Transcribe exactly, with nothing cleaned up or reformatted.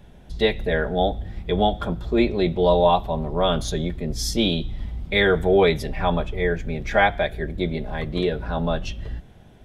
stick there. It won't, it won't completely blow off on the run, so you can see air voids and how much air is being trapped back here to give you an idea of how much